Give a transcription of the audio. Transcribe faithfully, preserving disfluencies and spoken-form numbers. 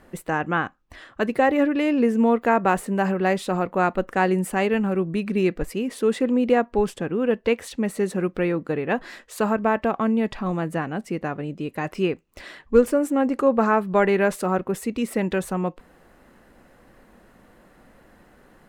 विस्तारमा अधिकारीहरूले लिजमोरका बासिन्दाहरूलाई शहरको आपतकालीन साइरनहरू बिग्रिएपछि सोसियल मिडिया पोस्टहरू र टेक्स्ट मेसेजहरू प्रयोग गरेर शहरबाट अन्य ठाउँमा जान चेतावनी दिएका थिए। विल्सन्स नदीको बहाव बढेर शहरको सिटी सेन्टरसम्म